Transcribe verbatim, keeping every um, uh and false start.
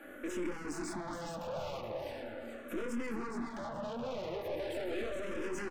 with you guys this morning. For those of you who don't know,